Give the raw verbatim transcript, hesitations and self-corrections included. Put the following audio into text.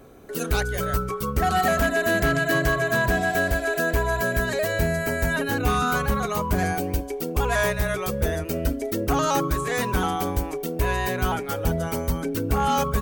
Circa kere.